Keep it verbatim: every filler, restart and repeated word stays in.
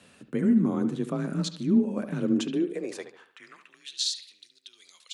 Bear in mind that if I ask you or Adam to do anything, do not lose a second in the doing of it.